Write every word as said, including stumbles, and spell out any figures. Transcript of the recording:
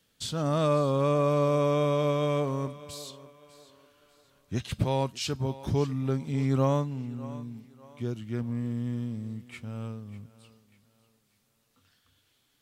سبز یک پارچه با کل ایران گریه میکرد.